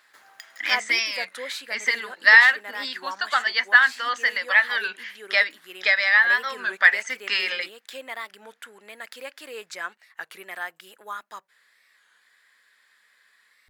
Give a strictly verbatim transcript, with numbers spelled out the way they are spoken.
ese, ese lugar, y justo cuando ya estaban todos celebrando el, que, que había ganado, me parece que le...